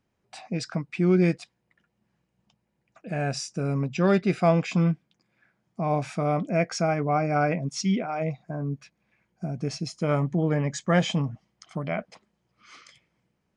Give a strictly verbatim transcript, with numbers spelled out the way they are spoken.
is computed as the majority function of um, xi, yi, and ci, and uh, this is the Boolean expression for that.